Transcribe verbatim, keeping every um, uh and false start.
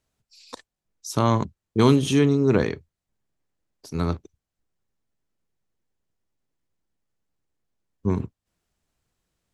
さん、よんじゅうにんぐらいよ。つながって。うん。